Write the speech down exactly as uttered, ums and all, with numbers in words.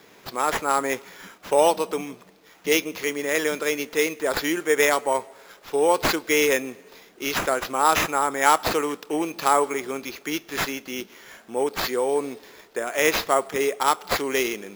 Die Maßnahme fordert, um gegen kriminelle und renitente Asylbewerber vorzugehen, ist als Maßnahme absolut untauglich und ich bitte Sie, die Motion der S V P abzulehnen.